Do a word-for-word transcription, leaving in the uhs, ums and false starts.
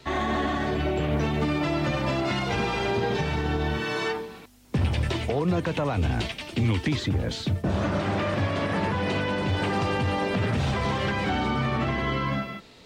Ona Catalana. Notícies.